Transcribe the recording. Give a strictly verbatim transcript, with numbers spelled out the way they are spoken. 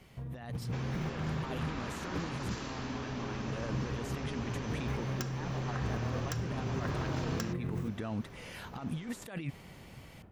that I, you know, certainly has been on my mind, uh, the distinction between people who have a hard time, or are likely to have a hard time, and people who don't. Um, you've studied